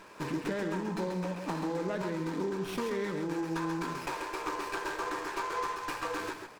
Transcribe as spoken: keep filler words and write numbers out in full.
kíkẹ́ ìrúbọ ọmọ àmọ́ ọ̀làjẹ̀ ni ó ṣe é o.